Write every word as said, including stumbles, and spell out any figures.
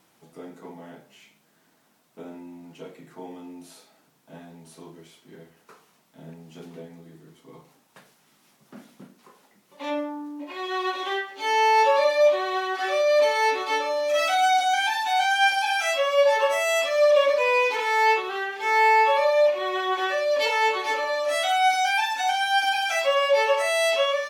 with Glencoe March, then Jackie Coleman's and Silver Spear, and Jim Dangleaver as well.